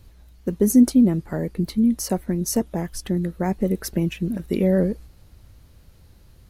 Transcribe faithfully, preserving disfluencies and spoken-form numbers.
The Byzantine Empire continued suffering setbacks during the rapid expansion of the era.